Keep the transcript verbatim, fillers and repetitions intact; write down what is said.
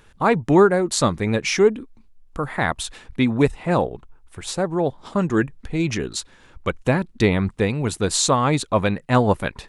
I blurt out something that should, perhaps, be withheld for several hundred pages, but that damn thing was the size of an elephant.